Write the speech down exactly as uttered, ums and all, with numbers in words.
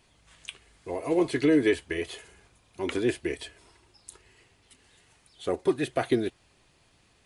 Right, I want to glue this bit onto this bit. So I'll put this back in the